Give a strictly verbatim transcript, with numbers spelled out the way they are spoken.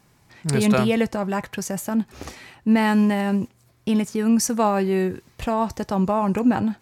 Det är ju en del av läkprocessen. Men eh, enligt Jung så var ju pratet om barndomen